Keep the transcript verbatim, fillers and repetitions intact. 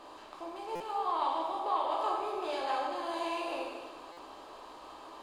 เขาไม่ได้หลอกเขาบอกว่าเขาไม่มีแล้วไง